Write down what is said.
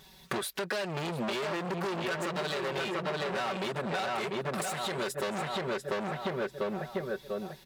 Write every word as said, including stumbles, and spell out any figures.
పుస్తకాన్ని నేనెందుకు ఇంకా చదవలేదని చదవలేదా మీద నాకే అసహ్యం వేస్తోంది అసహ్యం వేస్తోంది అసహ్యం వేస్తోంది అసహ్యం వేస్తోంది